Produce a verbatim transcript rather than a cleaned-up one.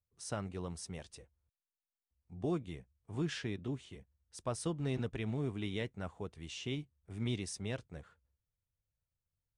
с ангелом смерти. Боги, высшие духи, способные напрямую влиять на ход вещей в мире смертных,